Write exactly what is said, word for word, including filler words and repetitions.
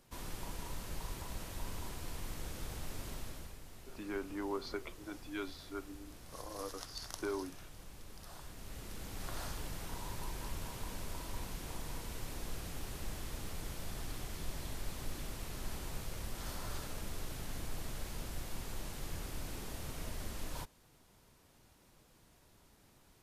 ديالي وساكنة ديال النهار السداوي.